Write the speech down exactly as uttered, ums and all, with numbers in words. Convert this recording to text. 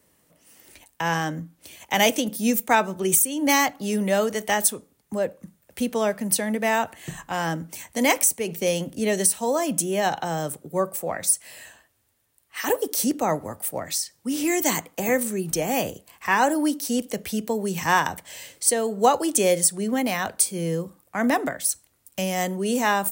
Um, and I think you've probably seen that. You know that that's what, what people are concerned about. Um, the next big thing, you know, this whole idea of workforce. How do we keep our workforce? We hear that every day. How do we keep the people we have? So what we did is we went out to our members, and we have